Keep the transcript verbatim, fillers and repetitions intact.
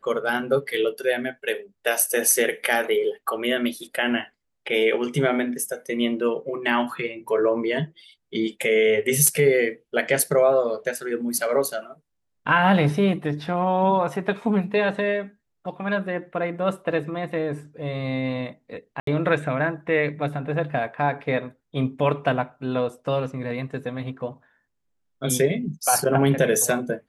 Recordando que el otro día me preguntaste acerca de la comida mexicana, que últimamente está teniendo un auge en Colombia y que dices que la que has probado te ha salido muy sabrosa, ¿no? Ah, dale, sí, de hecho, sí te comenté hace poco menos de por ahí dos, tres meses, eh, eh, hay un restaurante bastante cerca de acá que importa la- los, todos los ingredientes de México Ah, y sí, suena muy bastante rico. interesante.